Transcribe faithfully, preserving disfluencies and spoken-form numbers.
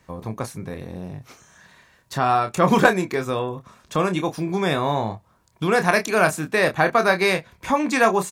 어, 돈가스인데. 자, 겨울아님께서 저는 이거 궁금해요. 눈에 다래끼가 났을 때 발바닥에 평지라고